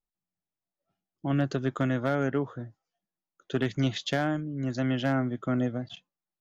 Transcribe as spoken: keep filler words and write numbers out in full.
"One to wykonywały ruchy, których nie chciałem i nie zamierzałem wykonywać."